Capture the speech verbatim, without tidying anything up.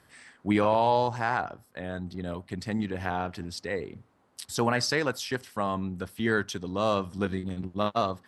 we all have and, you know, continue to have to this day. So when I say let's shift from the fear to the love, living in love,